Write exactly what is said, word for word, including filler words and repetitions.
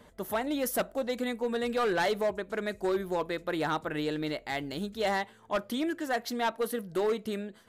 तो फाइनली ये सबको देखने को मिलेंगे और लाइव वॉलपेपर में कोई भी वॉलपेपर यहाँ पर रियलमी ने ऐड नहीं किया है और थीम्स के सेक्शन में आपको सिर्फ दो ही थीम